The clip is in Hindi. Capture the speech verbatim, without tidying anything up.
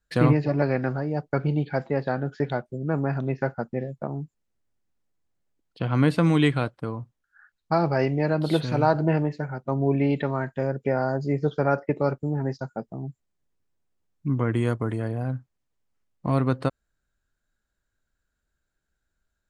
चलो। एक्सपीरियंस अलग है ना भाई, आप कभी नहीं खाते, अचानक से खाते हो ना, मैं हमेशा खाते रहता हूँ। अच्छा, हमेशा मूली खाते हो? हाँ भाई, मेरा मतलब अच्छा। सलाद में हमेशा खाता हूँ, मूली टमाटर प्याज ये सब सलाद के तौर पे मैं हमेशा खाता हूँ। बढ़िया बढ़िया यार। और बताओ।